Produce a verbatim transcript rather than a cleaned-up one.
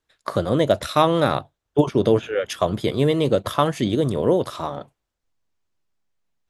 可能那个汤啊，多数都是成品，因为那个汤是一个牛肉汤。